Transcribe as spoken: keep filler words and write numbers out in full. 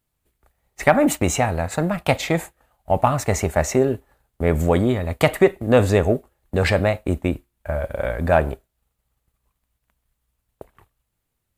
C'est quand même spécial, là. Seulement quatre chiffres, on pense que c'est facile, mais vous voyez, la quatre huit neuf zéro n'a jamais été euh, gagnée.